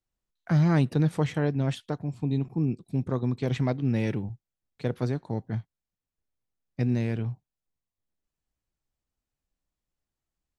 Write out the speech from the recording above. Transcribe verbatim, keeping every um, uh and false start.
Ah, então não é For Shared não, acho que tu tá confundindo com, com um programa que era chamado Nero, que era pra fazer a cópia. É Nero.